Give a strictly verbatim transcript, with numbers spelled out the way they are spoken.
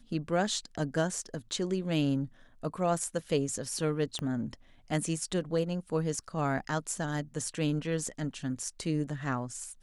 He brushed a gust of chilly rain across the face of Sir Richmond as he stood waiting for his car outside the stranger's entrance to the house.